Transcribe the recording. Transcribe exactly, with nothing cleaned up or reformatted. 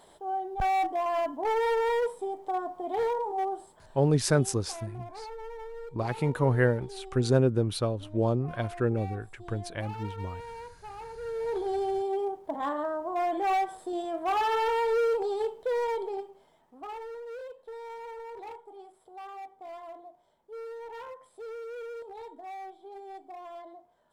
Only senseless things, lacking coherence, presented themselves one after another to Prince Andrew's mind.